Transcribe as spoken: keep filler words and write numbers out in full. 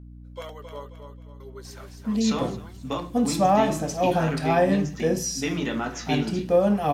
Liebe. Und zwar ist das auch ein Teil des Anti-Burnout.